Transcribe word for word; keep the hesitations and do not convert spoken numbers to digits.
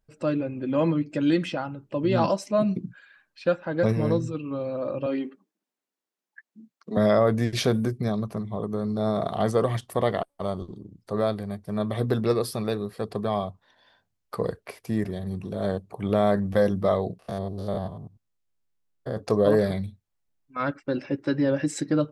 في تايلاند اللي هو ما بيتكلمش عن الطبيعة مم. أصلا، شاف حاجات أيوه أيوه. مناظر آه، رهيبة. ما دي شدتني عامة الحوار ده، إن أنا عايز أروح أتفرج على الطبيعة اللي هناك. أنا بحب البلاد أصلا اللي بيبقى فيها طبيعة كو- كتير، يعني اللي كلها جبال بقى وطبيعية بصراحة يعني. معاك في الحتة دي، بحس كده